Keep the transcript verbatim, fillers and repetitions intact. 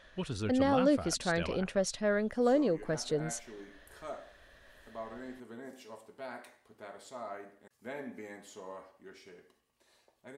And now Luke is trying to interest her in colonial so questions. Cut about an eighth of an inch off the back, put that aside, and then bandsaw your shape.